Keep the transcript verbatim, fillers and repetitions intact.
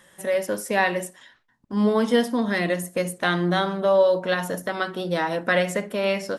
redes sociales muchas mujeres que están dando clases de maquillaje. Parece que eso